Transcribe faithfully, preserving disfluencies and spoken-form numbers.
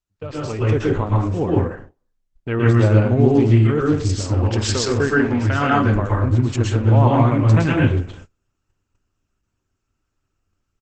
dust lay thick upon the floor. There was that moldy, earthy smell which is so frequently found in apartments which have been long untenanted.